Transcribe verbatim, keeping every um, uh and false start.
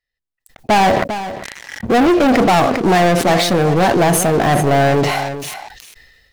But, but let me think about my reflection and what lesson I've learned.